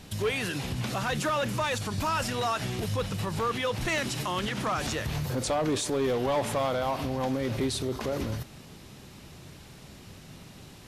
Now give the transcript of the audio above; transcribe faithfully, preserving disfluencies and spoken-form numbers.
Squeezing. A hydraulic vise from Posi-Lot will put the proverbial pinch on your project. It's obviously a well thought out and well made piece of equipment.